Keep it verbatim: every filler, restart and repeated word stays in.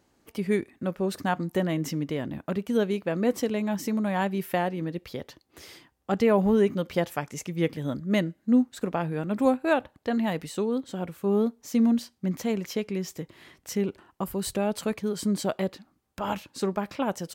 rigtig hø, når postknappen den er intimiderende. Og det gider vi ikke være med til længere. Simon og jeg, vi er færdige med det pjat. Og det er overhovedet ikke noget pjat faktisk i virkeligheden. Men nu skal du bare høre, når du har hørt den her episode, så har du fået Simons mentale checkliste til at få større tryghed, sådan så at, but, så er du bare klar til at